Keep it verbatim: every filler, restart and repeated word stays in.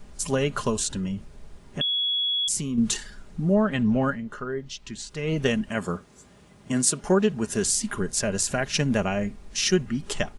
lay close to me, and I seemed more and more encouraged to stay than ever, and supported with a secret satisfaction that I should be kept.